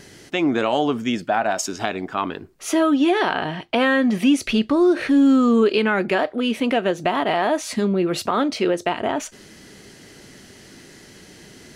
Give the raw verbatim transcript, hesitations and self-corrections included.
thing that all of these badasses had in common. So yeah, and these people who in our gut we think of as badass, whom we respond to as badass,